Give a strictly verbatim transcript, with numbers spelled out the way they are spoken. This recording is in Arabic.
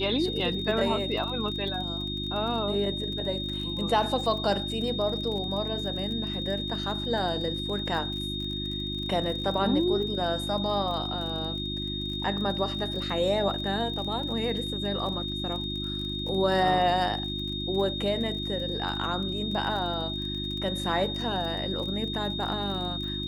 تخيلي يعني تامر البدايات. حسني اول ما طلع. اه اه هي دي البداية. انت عارفة فكرتيني برضو مرة زمان حضرت حفلة للفور كاتس، كانت طبعا نيكول صبا آه، أجمد واحدة في الحياة وقتها طبعا، وهي لسه زي القمر بصراحة. و... اه وكانت ال- عاملين بقى، كان ساعتها الأغنية بتاعت بقى